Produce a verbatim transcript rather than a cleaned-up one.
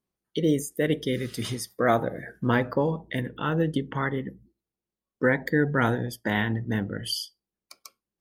It is dedicated to his brother, Michael, and other departed Brecker Brothers band members.